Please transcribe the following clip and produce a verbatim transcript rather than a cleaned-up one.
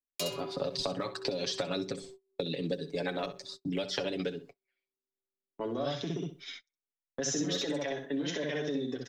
اتخرجت اشتغلت في الامبيدد، يعني انا دلوقتي شغال امبيدد. والله بس المشكله كانت المشكله كانت ان الدكتور